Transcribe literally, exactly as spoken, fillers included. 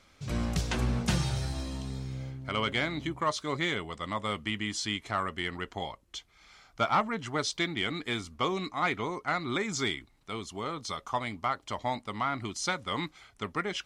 Hello again, Hugh Crossgill here with another B B C Caribbean report. The average West Indian is bone idle and lazy. Those words are coming back to haunt the man who said them, the British